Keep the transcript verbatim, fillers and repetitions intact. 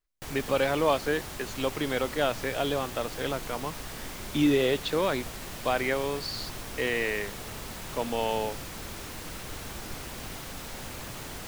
Mi pareja lo hace, es lo primero que hace al levantarse de la cama. Y de hecho hay varios eh, como